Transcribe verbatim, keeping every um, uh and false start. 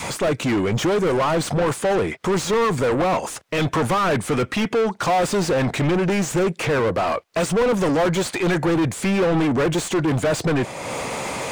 just like you enjoy their lives more fully, preserve their wealth, and provide for the people, causes, and communities they care about. As one of the largest integrated fee-only registered investment